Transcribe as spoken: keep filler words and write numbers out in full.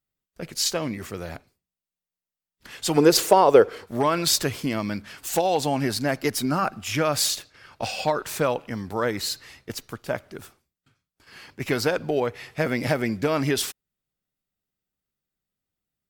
They could stone you for that. So when this father runs to him and falls on his neck, it's not just a heartfelt embrace, it's protective. Because that boy, having, having done his